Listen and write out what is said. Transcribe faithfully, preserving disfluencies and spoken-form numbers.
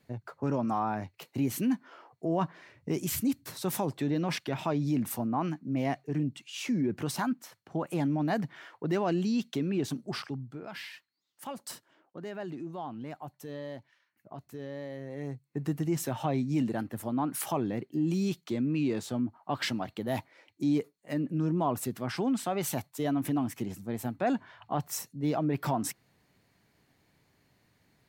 koronakrisen, og i snitt så falt jo de norske high yield-fondene med rundt tjue prosent på en måned, og det var like mye som Oslo Børs falt, og det er veldig uvanlig at, at disse high yield-rentefondene faller like mye som aksjemarkedet. I en normal situasjon så har vi sett gjennom finanskrisen for eksempel, at de amerikanske